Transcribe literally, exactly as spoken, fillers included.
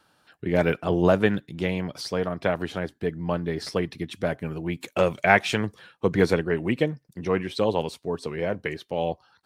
We got an eleven-game slate on tap for tonight's big Monday slate to get you back into the week of action. Hope you guys had a great weekend. Enjoyed yourselves, all the sports that we had, baseball,